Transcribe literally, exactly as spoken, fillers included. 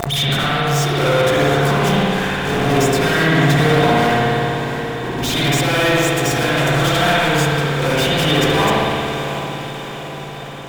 She comes uh, to the conclusion that this term is no longer. She decides to spend as much time as uh, hugely as possible.